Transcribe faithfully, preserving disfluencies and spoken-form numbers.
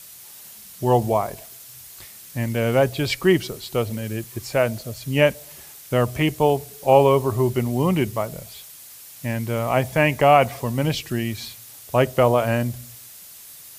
worldwide. And uh, that just grieves us, doesn't it? it? It saddens us. And yet, there are people all over who have been wounded by this. And uh, I thank God for ministries like Bella and